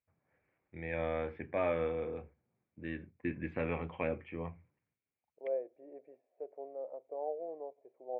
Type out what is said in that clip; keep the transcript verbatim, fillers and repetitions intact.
mais euh, c'est pas euh, des, des, des saveurs incroyables, tu vois. Ouais, et puis, et puis ça tourne un, un peu en rond, non? C'est souvent